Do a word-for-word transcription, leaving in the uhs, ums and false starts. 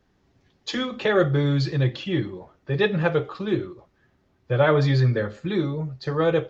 Two caribous in a queue. They didn't have a clue that I was using their flu to write a